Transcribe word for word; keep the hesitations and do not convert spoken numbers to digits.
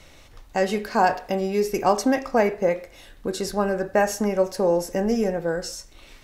as you cut, and you use the Ultimate Clay Pick, which is one of the best needle tools in the universe.